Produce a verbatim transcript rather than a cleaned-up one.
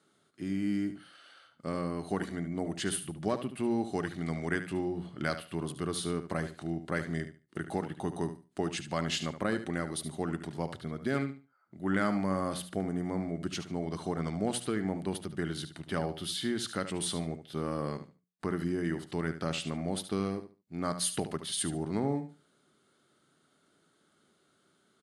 И а, ходихме много често до блатото, ходихме на морето, лятото, разбира се, правих по, правихме рекорди, кой кой повече бани ще направи, понякога сме ходили по два пъти на ден. Голям а, спомен имам, обичах много да ходя на моста, имам доста белези по тялото си, скачал съм от а, първия и от втория етаж на моста над сто пъти сигурно.